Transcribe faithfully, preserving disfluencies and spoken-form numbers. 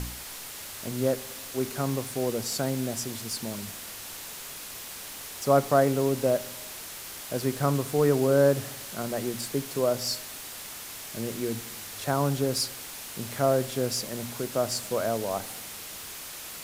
And yet we come before the same message this morning. So I pray, Lord, that as we come before your word, um, that you would speak to us and that you would challenge us, encourage us, and equip us for our life.